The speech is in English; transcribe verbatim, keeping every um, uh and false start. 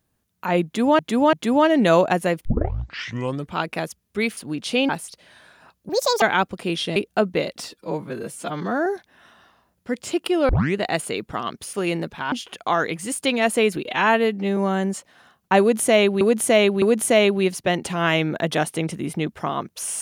I do want do want do want to know, as I've on the podcast briefs, we changed we changed our application a bit over the summer, particularly the essay prompts. In the past, our existing essays, we added new ones. I would say we would say we would say we have spent time adjusting to these new prompts.